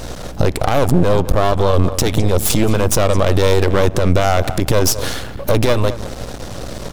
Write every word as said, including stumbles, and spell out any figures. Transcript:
Like, I have no problem taking a few minutes out of my day to write them back, because, again, like,